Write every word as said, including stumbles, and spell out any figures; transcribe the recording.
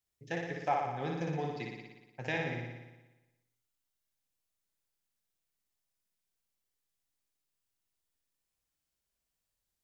محتاج تفتحهم لو أنت المنتج، هتعمل إيه؟